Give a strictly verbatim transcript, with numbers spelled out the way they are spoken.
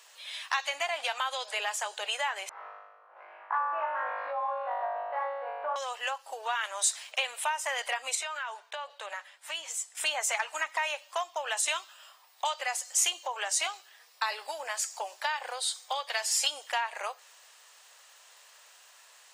Atender el llamado de las autoridades. Todos los cubanos en fase de transmisión autóctona. Fíjese, algunas calles con población, otras sin población, algunas con carros, otras sin carro.